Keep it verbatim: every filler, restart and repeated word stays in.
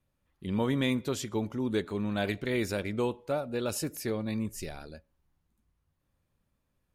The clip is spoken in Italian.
Il movimento si conclude con una ripresa ridotta della sezione iniziale.